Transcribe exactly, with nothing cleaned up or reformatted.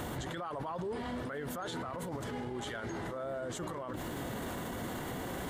مش كده على بعضه ما ينفعش تعرفه وما تحبهوش يعني. فشكرا على